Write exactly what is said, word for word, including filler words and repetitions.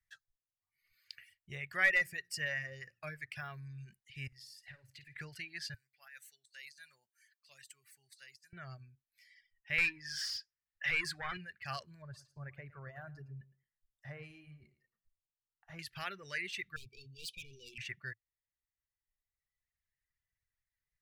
Yeah, great effort to overcome his health difficulties and play a full season or close to a full season. Um, he's he's one that Carlton want to want to keep around, and he he's part of the leadership group. He was part of the leadership group